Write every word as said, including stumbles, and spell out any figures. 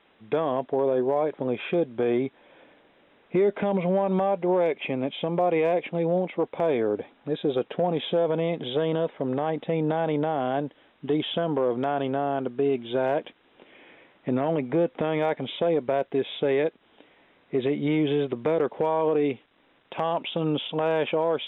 dump where they rightfully should be. Here comes one my direction that somebody actually wants repaired. This is a twenty-seven inch Zenith from nineteen ninety-nine, December of ninety-nine to be exact. And the only good thing I can say about this set is it uses the better quality Thompson slash R